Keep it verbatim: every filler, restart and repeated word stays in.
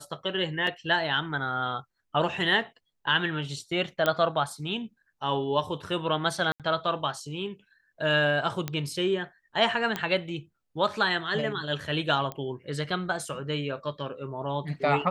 استقر هناك، لا يا عم انا هروح هناك اعمل ماجستير ثلاث اربع سنين، او اخد خبره مثلا ثلاث اربع سنين، آه، اخد جنسيه، اي حاجه من الحاجات دي، واطلع يا معلم ايوه. على الخليج على طول، اذا كان بقى سعوديه، قطر، امارات، انت كويت.